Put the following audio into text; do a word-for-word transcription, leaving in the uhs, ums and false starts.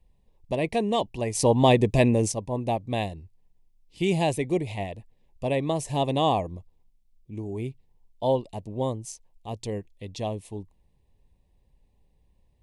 But I cannot place all my dependence upon that man. He has a good head, but I must have an arm." Louis, all at once, uttered a joyful